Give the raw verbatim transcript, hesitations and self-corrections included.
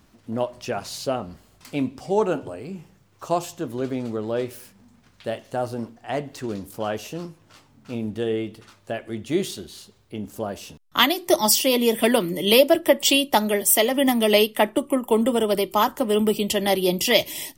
not just some. Importantly, cost of living relief that doesn't add to inflation, indeed that reduces inflation. அனைத்து ஆஸ்திரேலியர்களும் labour கட்சி தங்கள் செலவினங்களை கட்டுக்குள் கொண்டு வருவதை பார்க்க விரும்புகின்றனர் என்று